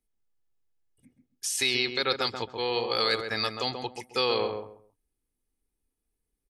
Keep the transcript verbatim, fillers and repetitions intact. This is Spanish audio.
Sí, pero tampoco, a ver, te noto un poquito,